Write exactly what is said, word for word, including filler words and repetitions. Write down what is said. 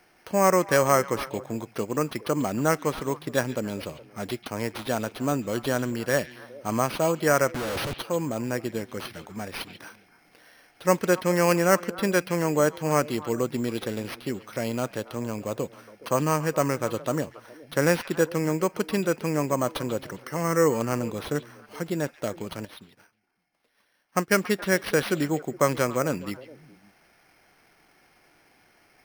통화로 대화할 것이고 궁극적으로는 직접 만날 것으로 기대한다면서 아직 정해지지 않았지만 멀지 않은 미래에 아마 사우디아라비아에서 처음 만나게 될 것이라고 말했습니다. 트럼프 대통령은 이날 푸틴 대통령과의 통화 뒤 볼로디미르 젤렌스키 우크라이나 대통령과도 전화회담을 가졌다며 젤렌스키 대통령도 푸틴 대통령과 마찬가지로 평화를 원하는 것을 확인했다고 전했습니다. 한편 피트 헥세스 미국 국방장관은 미